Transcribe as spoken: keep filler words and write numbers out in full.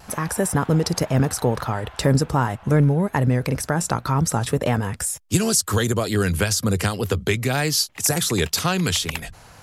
Access not limited to Amex Gold Card. Terms apply. Learn more at americanexpress.com slash with Amex. You know what's great about your investment account with the big guys? It's actually a time machine.